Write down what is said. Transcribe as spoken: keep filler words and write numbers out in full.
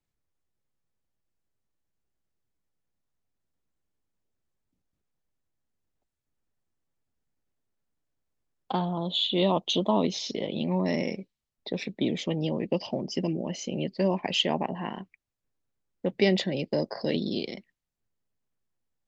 呃，需要知道一些，因为就是比如说你有一个统计的模型，你最后还是要把它就变成一个可以